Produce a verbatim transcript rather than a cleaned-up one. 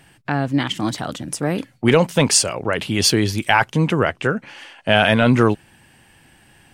of national intelligence, right? We don't think so, right? He is, so he's the acting director, uh, and under